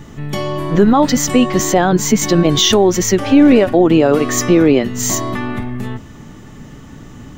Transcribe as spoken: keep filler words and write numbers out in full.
The multi-speaker sound system ensures a superior audio experience.